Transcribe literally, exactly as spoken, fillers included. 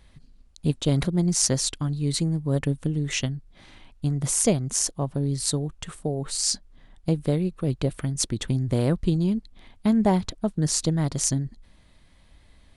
If gentlemen insist on using the word revolution in the sense of a resort to force, a very great difference between their opinion and that of Mister Madison.